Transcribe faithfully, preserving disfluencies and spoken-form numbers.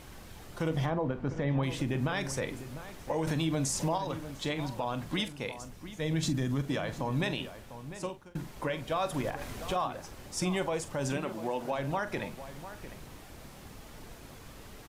could have handled it the same way she did MagSafe, or with an even smaller James Bond briefcase, same as she did with the iPhone Mini. So could Greg Joswiak, Jaws, Senior Vice President of Worldwide Marketing.